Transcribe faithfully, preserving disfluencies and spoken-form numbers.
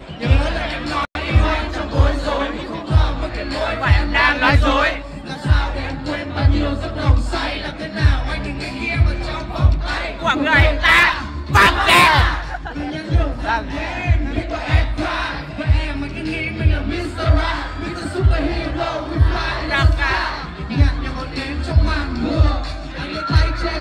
Nhớ là em nói yêu anh trong bối rối, vì không ngờ mà cái môi và em đang nói dối. Làm sao để em quên bao nhiêu giấc nồng say, làm thế nào anh đừng nghe kia vào trong vòng tay của người ta vắng kẹt. Vì nhớ nhiều rằng em biết có em cry, và em anh cứ nghĩ mình là mít tơ Right, mít tơ Superhero, we fly. Nhạc nhau còn đến trong màn mưa.